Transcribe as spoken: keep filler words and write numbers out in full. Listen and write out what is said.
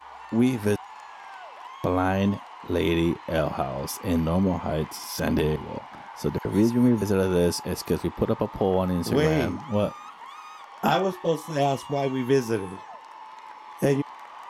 We visit Blind Lady Ale House in Normal Heights, San Diego. So the reason we visited this is because we put up a poll on Instagram. Wait, what? I was supposed to ask why we visited. And you